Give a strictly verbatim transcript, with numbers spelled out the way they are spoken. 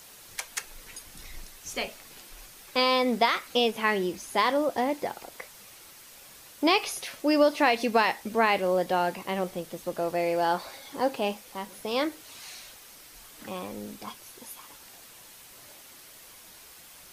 Stay. And that is how you saddle a dog. Next, we will try to bri bridle a dog. I don't think this will go very well. Okay, that's Sam. And that's